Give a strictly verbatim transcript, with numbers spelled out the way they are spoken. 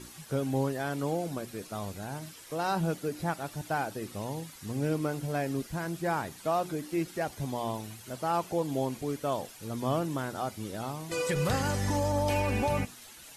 Ke môi anu mày tự tàu ra Lá hơi cứ chắc akata tự có Mà ngư mang khai nụ than chạy Có cứ chi chạp thầm mong Là tao côn môn bùi tàu Là mơn màn ọt nhỉ áo Chẳng má côn môn